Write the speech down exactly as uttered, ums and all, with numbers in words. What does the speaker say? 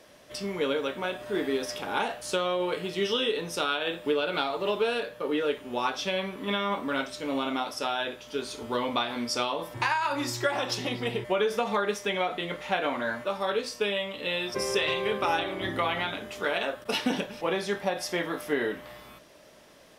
eighteen wheeler like my previous cat. So he's usually inside. We let him out a little bit, but we like watch him, you know? We're not just gonna let him outside to just roam by himself. Ow, he's scratching me. What is the hardest thing about being a pet owner? The hardest thing is saying goodbye when you're going on a trip. What is your pet's favorite food?